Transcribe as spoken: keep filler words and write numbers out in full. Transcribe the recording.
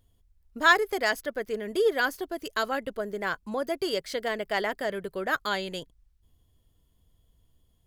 భారత రాష్ట్రపతి నుండి రాష్ట్రపతి అవార్డు పొందిన మొదటి యక్షగాన కళాకారుడు కూడా ఆయనే.